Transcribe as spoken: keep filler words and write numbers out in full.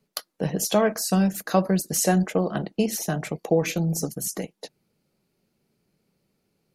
The historic South covers the central and east-central portions of the state.